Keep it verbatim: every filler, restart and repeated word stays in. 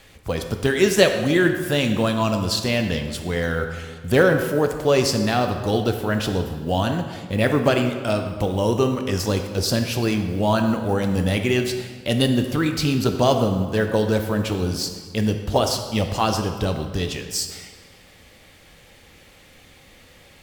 place. But there is that weird thing going on in the standings where they're in fourth place and now have a goal differential of one, and everybody uh, below them is like essentially one or in the negatives, and then the three teams above them, their goal differential is in the plus, you know, positive double digits.